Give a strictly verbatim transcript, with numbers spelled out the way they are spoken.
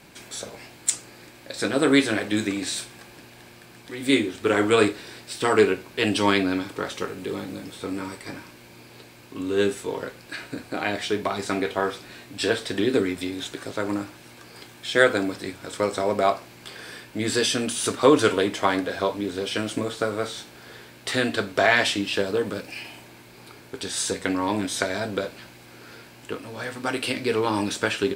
So that's another reason I do these reviews, but I really started enjoying them after I started doing them, so now I kind of live for it. I actually buy some guitars just to do the reviews because I want to share them with you. That's what it's all about. Musicians supposedly trying to help musicians. Most of us tend to bash each other, but which is sick and wrong and sad, but I don't know why everybody can't get along, especially